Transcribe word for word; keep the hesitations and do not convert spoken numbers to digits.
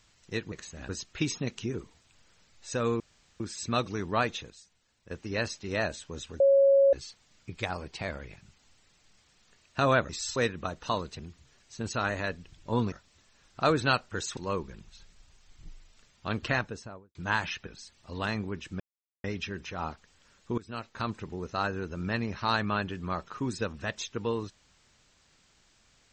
It was Peacenik U, so smugly righteous that the S D S was as egalitarian. However, persuaded by politics, since I had only, I was not persuaded slogans. On campus, I was Mashbis, a language major jock who was not comfortable with either the many high-minded Marcuse vegetables